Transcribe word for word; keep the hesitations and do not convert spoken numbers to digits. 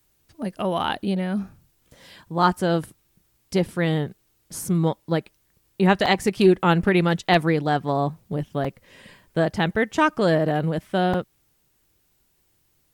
like a lot, you know? Lots of different small, like you have to execute on pretty much every level with like the tempered chocolate and with the